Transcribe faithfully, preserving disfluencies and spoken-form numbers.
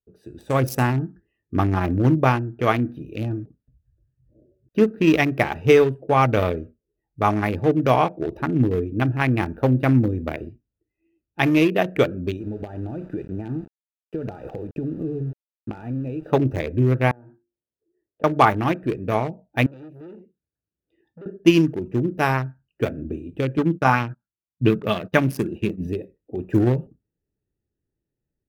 sự soi sáng mà Ngài muốn ban cho anh chị em. Trước khi anh cả Hale qua đời, vào ngày hôm đó của tháng mười năm hai nghìn không trăm mười bảy, anh ấy đã chuẩn bị một bài nói chuyện ngắn cho Đại hội Trung ương mà anh ấy không thể đưa ra. Trong bài nói chuyện đó, anh ấy viết: đức tin của chúng ta chuẩn bị cho chúng ta được ở trong sự hiện diện của Chúa.